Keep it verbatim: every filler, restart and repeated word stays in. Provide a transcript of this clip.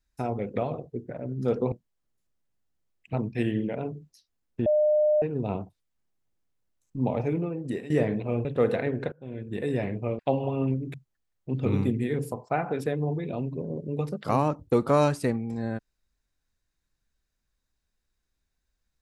sau đợt đó tôi cả rồi tôi thành thiền nữa, thì thấy là mọi thứ nó dễ dàng hơn, nó trôi chảy một cách ờ, dễ dàng hơn. Ông ờ, ông thử Ừ. tìm hiểu về Phật pháp để xem, không biết là ông có ông có thích không? Có, tôi có xem ờ,